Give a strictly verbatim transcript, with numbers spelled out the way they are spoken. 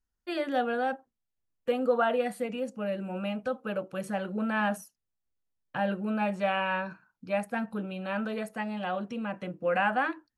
Sí, la verdad, tengo varias series por el momento, pero pues algunas, algunas ya, ya están culminando, ya están en la última temporada.